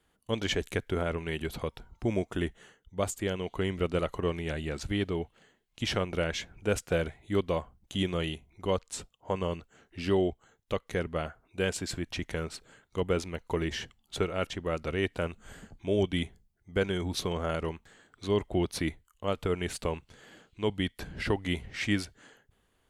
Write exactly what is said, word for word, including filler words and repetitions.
Andris egy kettő három négy öt hat, Pumukli, Bastiano Coimbra de la Coroniaihez védó, Kis András, Dester, Joda, Kínai, Gatz, Hanan, Zsó, Takkerbá, Dancy Sweet Chickens, Gabez McCollish, Sir Archibald a réten, Módi, Benő huszonhárom, Zorkóci, Alternistom, Nobit, Sogi, Siz,